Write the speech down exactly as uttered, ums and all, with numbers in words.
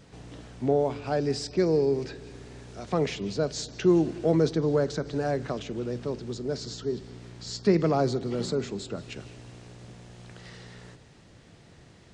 more highly skilled uh, functions. That's true almost everywhere except in agriculture, where they felt it was a necessary stabilizer to their social structure.